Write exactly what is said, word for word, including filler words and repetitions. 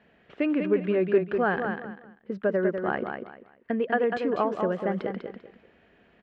"Think it would be a good plan," his brother replied, and the other two also assented.